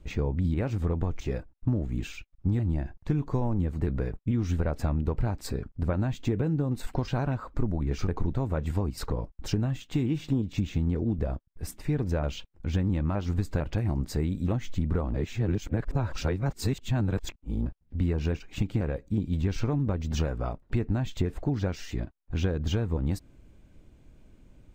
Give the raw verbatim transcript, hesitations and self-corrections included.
Się obijasz w robocie, mówisz, nie nie, tylko nie w dyby. Już wracam do pracy. dwanaście Będąc w koszarach próbujesz rekrutować wojsko. trzynaście Jeśli ci się nie uda, stwierdzasz, że nie masz wystarczającej ilości broni. Bierzesz siekierę i idziesz rąbać drzewa. piętnaście Wkurzasz się, że drzewo nie